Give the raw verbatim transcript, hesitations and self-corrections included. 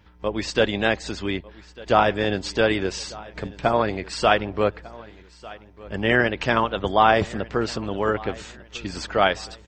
what we study next as we dive in and study this compelling, exciting book, an inerrant account of the life and the person and the work of Jesus Christ.